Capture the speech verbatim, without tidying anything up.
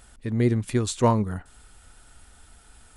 It made him feel stronger.